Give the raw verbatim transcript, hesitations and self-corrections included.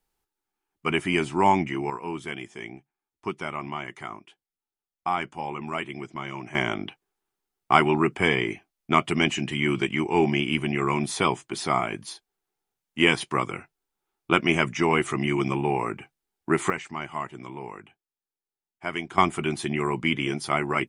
But if he has wronged you or owes anything, put that on my account. I, Paul, am writing with my own hand. I will repay, not to mention to you that you owe me even your own self besides. Yes, brother, let me have joy from you in the Lord. Refresh my heart in the Lord. Having confidence in your obedience, I write